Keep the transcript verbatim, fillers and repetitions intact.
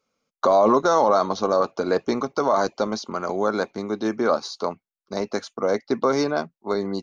Kaaluge olemasolevate lepingute vahetamist mõne uue lepingutüübi vastu, näiteks projektipõhine või